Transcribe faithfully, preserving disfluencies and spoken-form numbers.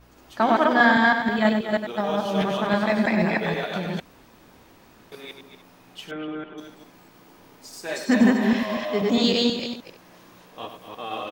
Kalau pernah lihat kalau pernah pempek nggak? Jadi